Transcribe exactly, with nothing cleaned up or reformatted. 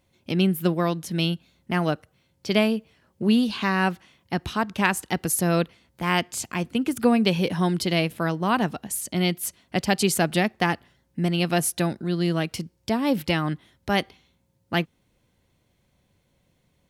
It means the world to me. Now look, today we have a podcast episode that I think is going to hit home today for a lot of us. And it's a touchy subject that many of us don't really like to dive down. But like,